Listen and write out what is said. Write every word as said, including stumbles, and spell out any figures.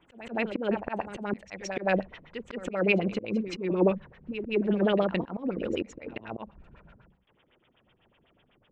my people have just for managing to be in the middle of an album release right now.